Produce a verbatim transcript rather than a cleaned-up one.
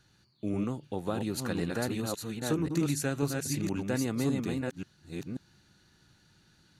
Uno o varios calendarios son utilizados simultáneamente.